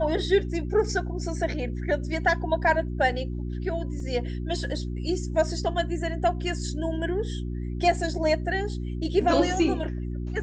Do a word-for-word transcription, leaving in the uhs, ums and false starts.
eu juro-te, e o professor começou-se a rir, porque ele devia estar com uma cara de pânico, porque eu dizia, mas isso, vocês estão-me a dizer então que esses números, que essas letras equivalem a um número.